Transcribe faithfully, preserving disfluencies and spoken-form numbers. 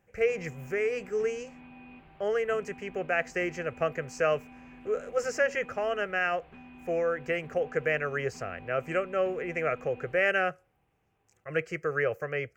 Page, vaguely only known to people backstage and to Punk himself, was essentially calling him out for getting Colt Cabana reassigned. Now, if you don't know anything about Colt Cabana, I'm going to keep it real. From a